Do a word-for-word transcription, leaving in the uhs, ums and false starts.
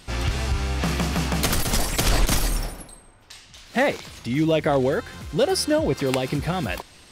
Hey, do you like our work? Let us know with your like and comment.